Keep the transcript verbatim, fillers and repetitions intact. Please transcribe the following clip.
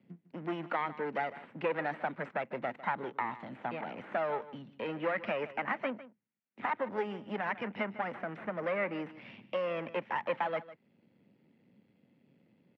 we've gone through that's given us some perspective that's probably off in some yeah. way. So in your case, and I think probably, you know, I can pinpoint some similarities in if I, if I look